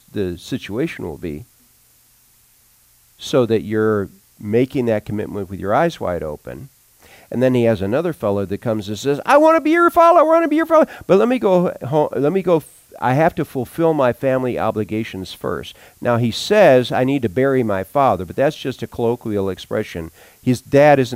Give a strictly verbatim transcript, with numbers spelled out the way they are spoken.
the situation will be, so that you're making that commitment with your eyes wide open. And then he has another fellow that comes and says, I want to be your follower, I want to be your follower, but let me go home, let me go, I have to fulfill my family obligations first. Now he says, I need to bury my father, but that's just a colloquial expression. His dad isn't